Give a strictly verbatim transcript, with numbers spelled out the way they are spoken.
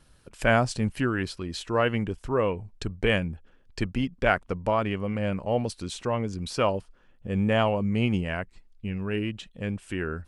but fast and furiously striving to throw, to bend, to beat back the body of a man almost as strong as himself, and now a maniac in rage and fear.